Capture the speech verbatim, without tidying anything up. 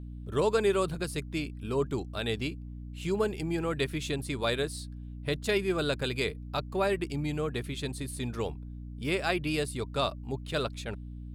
రోగనిరోధక శక్తి లోటు అనేది human immuno deficiency virus, HIV వల్ల కలిగే acquired immuno deficiency syndrome, AIDS యొక్క ముఖ్య లక్షణం.